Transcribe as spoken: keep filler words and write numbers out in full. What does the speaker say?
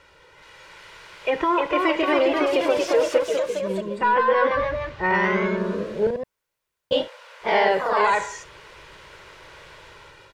Então, efetivamente, o que aconteceu foi que eu estive em casa e falar